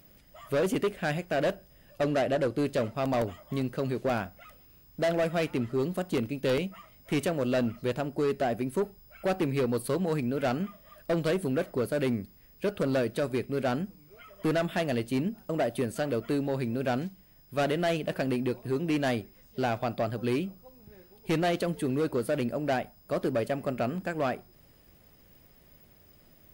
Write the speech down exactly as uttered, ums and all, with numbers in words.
Với diện tích hai héc ta đất, ông Đại đã đầu tư trồng hoa màu nhưng không hiệu quả. Đang loay hoay tìm hướng phát triển kinh tế thì trong một lần về thăm quê tại Vĩnh Phúc, qua tìm hiểu một số mô hình nuôi rắn, ông thấy vùng đất của gia đình rất thuận lợi cho việc nuôi rắn. Từ năm hai nghìn không trăm lẻ chín, ông Đại chuyển sang đầu tư mô hình nuôi rắn và đến nay đã khẳng định được hướng đi này là hoàn toàn hợp lý. Hiện nay trong chuồng nuôi của gia đình ông Đại có từ bảy trăm con rắn các loại,